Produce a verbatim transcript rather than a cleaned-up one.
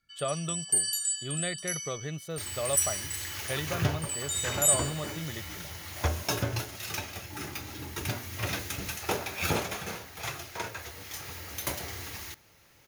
ଚନ୍ଦ୍‌ଙ୍କୁ United provinces ଦଳ ପାଇଁ ଖେଳିବା ନିମନ୍ତେ ସେନାର ଅନୁମତି ମିଳିଥିଲା।